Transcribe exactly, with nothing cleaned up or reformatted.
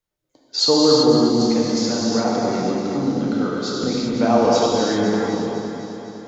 Solar balloons can descend rapidly when cooling occurs, making ballast very important.